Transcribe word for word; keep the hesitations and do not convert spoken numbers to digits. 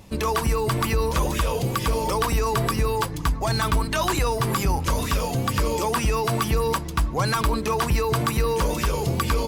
Do yo yo, do yo yo, do yo yo, wanangu do yo yo, do yo yo, do yo yo, wanangu do yo yo, do yo yo.